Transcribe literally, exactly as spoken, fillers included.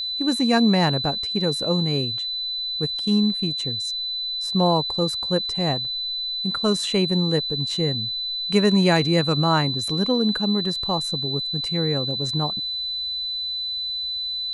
He was a young man about Tito's own age, with keen features, small, close-clipped head, and close-shaven lip and chin, given the idea of a mind as little encumbered as possible with material that was not